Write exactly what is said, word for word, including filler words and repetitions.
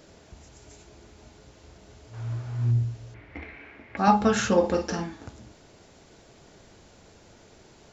Папа шепотом: